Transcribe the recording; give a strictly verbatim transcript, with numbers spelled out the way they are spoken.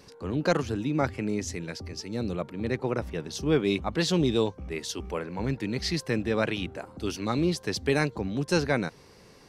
con un carrusel de imágenes en las que, enseñando la primera ecografía de su bebé, ha presumido de su por el momento inexistente barriguita. Tus mamis te esperan con muchas ganas.